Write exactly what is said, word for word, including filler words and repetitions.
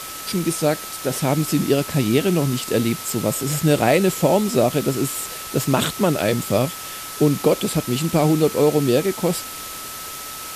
schon gesagt, das haben sie in ihrer Karriere noch nicht erlebt, sowas. Das ist eine reine Formsache, das ist, das macht man einfach. Und Gott, das hat mich ein paar hundert Euro mehr gekostet.